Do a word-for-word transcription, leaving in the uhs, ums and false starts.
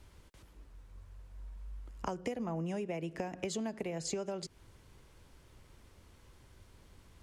El terme Unió Ibèrica és una creació dels